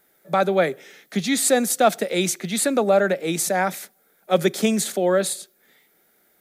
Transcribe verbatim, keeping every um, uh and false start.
By the way, could you send stuff to Ace? Could you send a letter to Asaph of the King's Forest?